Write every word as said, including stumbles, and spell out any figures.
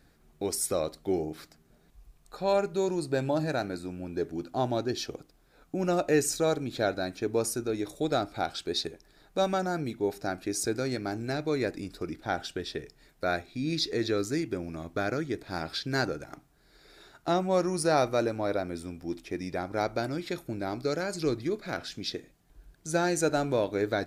استاد گفت کار دو روز به ماه رمضان مونده بود آماده شد. اونا اصرار میکردن که با صدای خودم پخش بشه و منم میگفتم که صدای من نباید اینطوری پخش بشه و هیچ اجازه‌ای به اونا برای پخش ندادم. اما روز اول ماه رمضان بود که دیدم ربنایی که خوندم داره از رادیو پخش میشه. زنگ زدم با آقای